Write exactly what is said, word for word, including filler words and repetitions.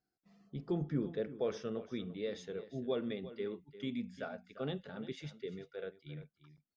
I computer possono quindi essere ugualmente utilizzati con entrambi i sistemi operativi.